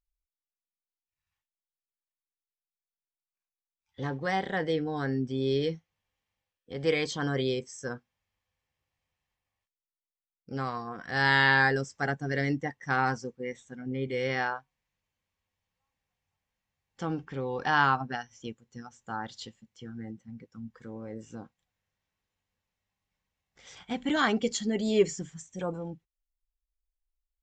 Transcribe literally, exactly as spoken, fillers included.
La guerra dei mondi? Io direi Keanu Reeves. No, eh, l'ho sparata veramente a caso questa, non ne ho idea. Tom Cruise. Ah, vabbè, sì, poteva starci effettivamente anche Tom Cruise. Eh, però anche Keanu Reeves fa ste robe un